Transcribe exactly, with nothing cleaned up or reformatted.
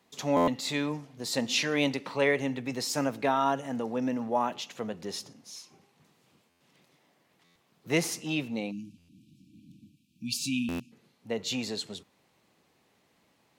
torn in two. The centurion declared him to be the Son of God, and the women watched from a distance. This evening, we see that Jesus was born.